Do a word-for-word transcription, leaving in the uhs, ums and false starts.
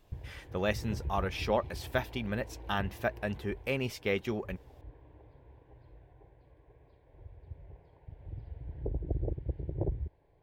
The lessons are as short as fifteen minutes and fit into any schedule. And